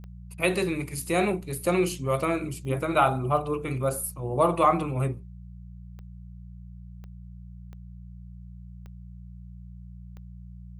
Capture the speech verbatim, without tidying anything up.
في حته ان كريستيانو كريستيانو مش بيعتمد مش بيعتمد على الهارد وركينج بس، هو برضه عنده الموهبه.